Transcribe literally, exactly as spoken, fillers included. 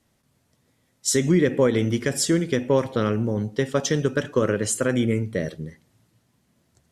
Seguire poi le indicazioni che portano al monte facendo percorrere stradine interne.